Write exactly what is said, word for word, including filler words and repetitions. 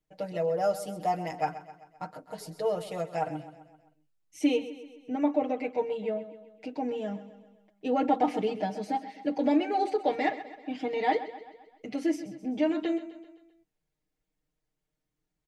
elaborados sin carne acá. Acá casi todo lleva carne. Sí, no me acuerdo qué comí yo. ¿Qué comía? Igual papas fritas, o sea, lo- como a mí me gusta comer en general, entonces yo no tengo